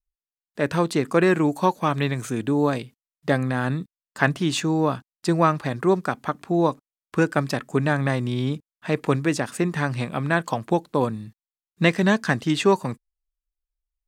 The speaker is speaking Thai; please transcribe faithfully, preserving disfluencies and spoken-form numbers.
แต่เท่าเจ็ดก็ได้รู้ข้อความในหนังสือด้วยดังนั้นขันทีชั่วจึงวางแผนร่วมกับพรรคพวกเพื่อกำจัดขุนนางนายนี้ให้พ้นไปจากเส้นทางแห่งอำนาจของพวกตนในคณะขันทีชั่วของ